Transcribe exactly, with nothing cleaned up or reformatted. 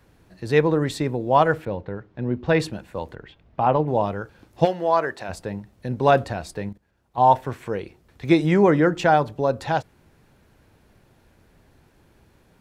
is able to receive a water filter and replacement filters, bottled water, home water testing, and blood testing, all for free. To get you or your child's blood tested,